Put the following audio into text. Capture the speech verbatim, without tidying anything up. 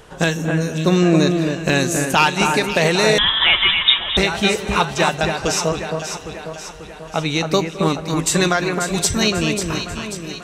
तुम शादी के पहले थे कि अब ज्यादा खुश हो? अब ये तो पूछने वाले पूछना ही नहीं।